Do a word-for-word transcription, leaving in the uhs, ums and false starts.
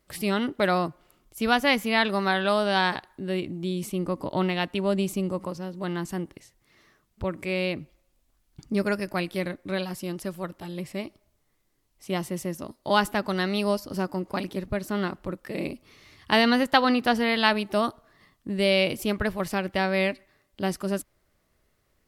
acción, pero si vas a decir algo malo, da, di, di cinco, o negativo, di cinco cosas buenas antes. Porque yo creo que cualquier relación se fortalece si haces eso. O hasta con amigos, o sea, con cualquier persona. Porque además está bonito hacer el hábito de siempre forzarte a ver las cosas.